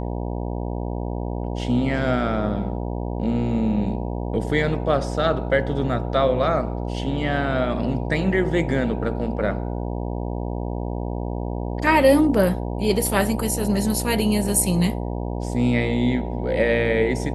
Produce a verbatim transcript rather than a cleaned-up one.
tinha um... Eu fui ano passado, perto do Natal lá, tinha um tender vegano para comprar. Caramba! E eles fazem com essas mesmas farinhas assim, né? Sim, aí é, esse